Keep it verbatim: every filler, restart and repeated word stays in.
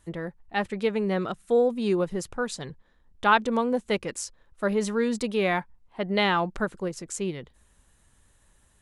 after giving them a full view of his person, dived among the thickets, for his ruse de guerre had now perfectly succeeded.